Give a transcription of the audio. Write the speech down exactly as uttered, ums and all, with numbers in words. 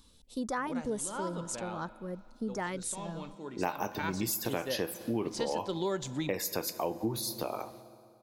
He died blissfully, Mister Lockwood. He died so. La administra ĉefurbo estas Augusta.